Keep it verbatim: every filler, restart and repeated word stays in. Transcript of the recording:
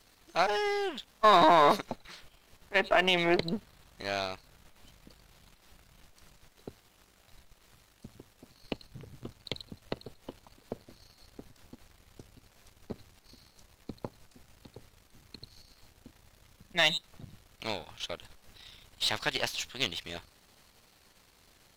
Nein! Oh, jetzt annehmen müssen. Ja. Nein. Oh, schade. Ich habe gerade die ersten Sprünge nicht mehr.